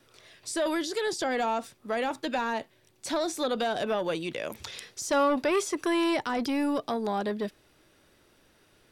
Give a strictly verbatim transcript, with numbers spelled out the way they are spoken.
So we're just going to start off, right off the bat. Tell us a little bit about what you do. So basically, I do a lot of different